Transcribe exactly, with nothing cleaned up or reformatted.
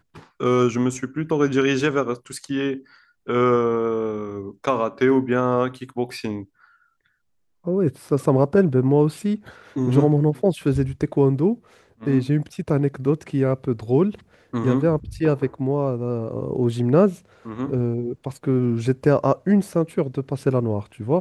Euh, je me suis plutôt redirigé vers tout ce qui est euh, karaté ou bien kickboxing. Ah ouais, ça, ça me rappelle, ben moi aussi, durant Mhm, mon enfance, je faisais du taekwondo et mhm, j'ai une petite anecdote qui est un peu drôle. Il y avait mhm, un petit avec moi euh, au gymnase mhm. euh, parce que j'étais à une ceinture de passer la noire, tu vois.